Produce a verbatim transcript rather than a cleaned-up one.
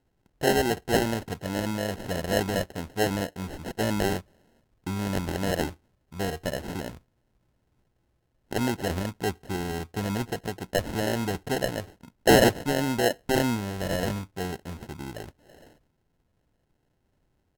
todas las formas que tenemos la raya transforma un sistema unidimensional de operación. Hay mucha gente que tiene mucha preocupación de toda la operación de un lente en su vida.